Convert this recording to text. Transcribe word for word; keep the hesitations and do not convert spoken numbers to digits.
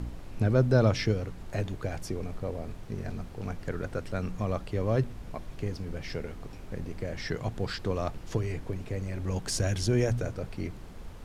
Ne vedd el, a sör edukációnak, ha van ilyen, akkor megkerülhetetlen alakja vagy. A kézműves sörök egyik első apostola, folyékony kenyér blog szerzője, tehát aki